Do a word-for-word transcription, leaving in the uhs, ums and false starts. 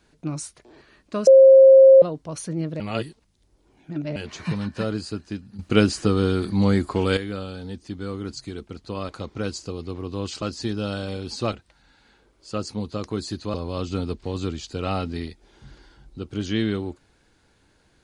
To u posljednje vreme. Naj... Neću komentarisati predstave mojih kolega, niti beogradski repertoar, kao predstava dobrodošla i da je stvar. Sad smo u takvoj situaciji, važno je da pozorište radi, da preživi ovu